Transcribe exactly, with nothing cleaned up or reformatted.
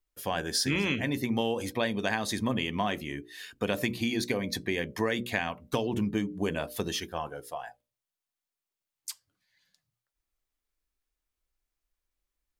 this season. Mm. Anything more, he's playing with the house's money, in my view. But I think he is going to be a breakout Golden Boot winner for the Chicago Fire.